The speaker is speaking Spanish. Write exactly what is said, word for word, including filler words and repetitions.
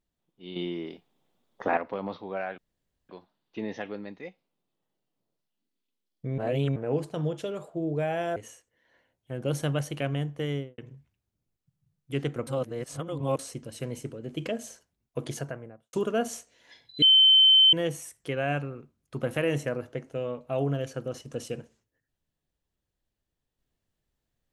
Y claro, podemos jugar algo. ¿Tienes algo en mente? A mí me gusta mucho los jugar. Entonces, básicamente, yo te propongo de son como situaciones hipotéticas o quizá también absurdas. Y tienes que dar tu preferencia respecto a una de esas dos situaciones.